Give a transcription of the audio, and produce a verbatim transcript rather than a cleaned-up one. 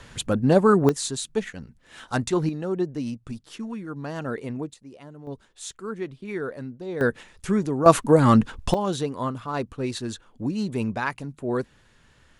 but never with suspicion, until he noted the peculiar manner in which the animal skirted here and there through the rough ground, pausing on high places, weaving back and forth,